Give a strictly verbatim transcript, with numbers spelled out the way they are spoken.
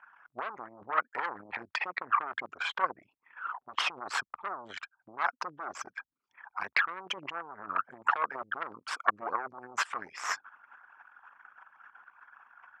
wondering what errand had taken her to the study, which she was supposed not to visit. I turned to join her and caught a glimpse of the old man's face.